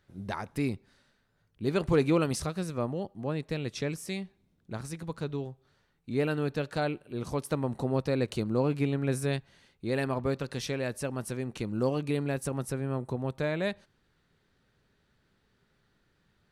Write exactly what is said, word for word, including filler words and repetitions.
דעתי, ליברפול הגיעו למשחק הזה ואמרו, בואו ניתן לצ'לסי להחזיק בכדור. יהיה לנו יותר קל ללחוץ אותם במקומות האלה, כי הם לא רגילים לזה. יהיה להם הרבה יותר קשה לייצר מצבים, כי הם לא רגילים לייצר מצבים במקומות האלה.